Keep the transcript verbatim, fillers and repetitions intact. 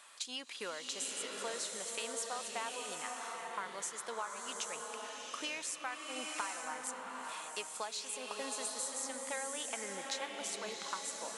To you pure, just as it flows from the famous well of Babylina, harmless is the water you drink, clear, sparkling, vitalizing. It flushes and cleanses the system thoroughly and in the gentlest way possible.